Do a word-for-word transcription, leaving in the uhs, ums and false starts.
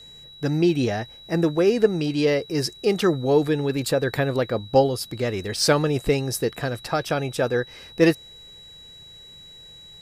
the media and the way the media is interwoven with each other, kind of like a bowl of spaghetti. There's so many things that kind of touch on each other that it's